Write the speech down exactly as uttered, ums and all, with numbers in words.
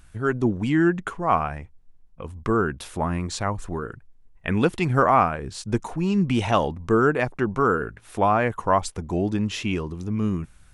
She heard the weird cry of birds flying southward, and lifting her eyes, the queen beheld bird after bird fly across the golden shield of the moon.